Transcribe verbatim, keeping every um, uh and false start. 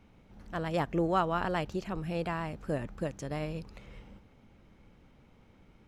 อะไรอยากรู้ว่าว่าอะไรที่ทำให้ได้เผื่อเผื่อจะได้